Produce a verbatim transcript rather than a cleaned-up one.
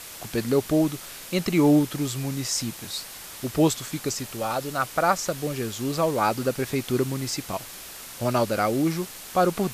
com Pedro Leopoldo, entre outros municípios. O posto fica situado na Praça Bom Jesus, ao lado da Prefeitura Municipal. Ronaldo Araújo, para o Por